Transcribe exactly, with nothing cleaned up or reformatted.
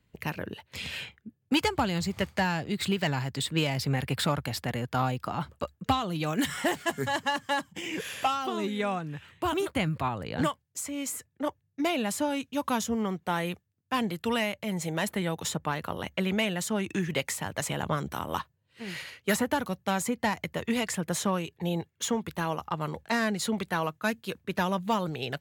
kärrylle. Miten paljon sitten tämä yksi live-lähetys vie esimerkiksi orkesterilta aikaa? P- paljon. paljon. Pa- Miten paljon? No siis, no meillä soi joka sunnuntai, bändi tulee ensimmäisten joukossa paikalle. Eli meillä soi yhdeksältä siellä Vantaalla. Mm. Ja se tarkoittaa sitä, että yhdeksältä soi, niin sun pitää olla avannut ääni, sun pitää olla kaikki, pitää olla valmiina.